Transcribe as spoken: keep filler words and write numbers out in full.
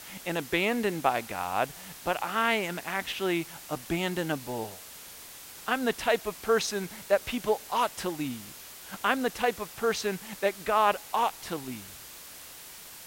and abandoned by God, but I am actually abandonable. I'm the type of person that people ought to leave. I'm the type of person that God ought to leave.